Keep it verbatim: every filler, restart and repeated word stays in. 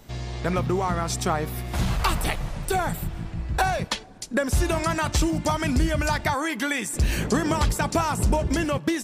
Them love the war and strife. Attack, turf, hey. Them sit down and a troop and me name like a Wrigley's. Remarks are past, but me no business.